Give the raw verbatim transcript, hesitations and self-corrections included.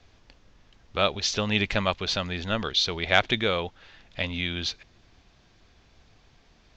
But we still need to come up with some of these numbers. So we have to go and use